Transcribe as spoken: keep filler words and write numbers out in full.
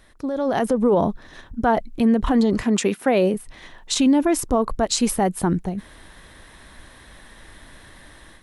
little as a rule, but in the pungent country phrase, she never spoke but she said something.